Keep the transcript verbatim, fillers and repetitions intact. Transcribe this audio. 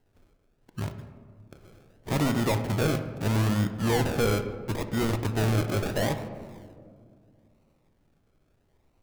How do we do that today? I mean, we also experience the moment with fast.